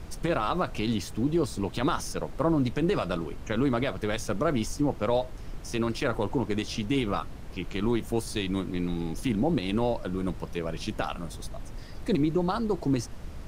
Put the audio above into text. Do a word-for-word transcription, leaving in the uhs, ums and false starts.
sperava che gli studios lo chiamassero, però non dipendeva da lui. Cioè lui magari poteva essere bravissimo, però se non c'era qualcuno che decideva che, che lui fosse in un, in un film o meno, lui non poteva recitarlo in sostanza. Quindi mi domando come